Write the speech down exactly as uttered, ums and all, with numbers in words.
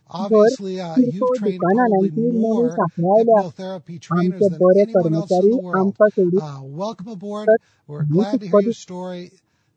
Obviously, uh, you've trained probably more hypnotherapy trainers than anyone else in the world. Uh, welcome aboard. We're glad to hear your story.